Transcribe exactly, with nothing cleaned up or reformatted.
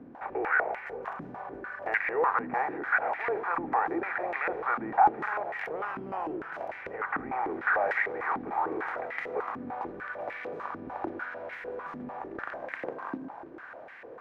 If you're the case, listen for anything less than the absolute no. You dream of driving the open road.